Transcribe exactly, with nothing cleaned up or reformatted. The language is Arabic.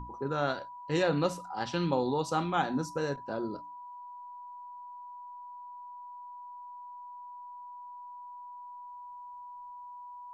وكده. هي الناس عشان الموضوع سمع، الناس بدأت تقلق.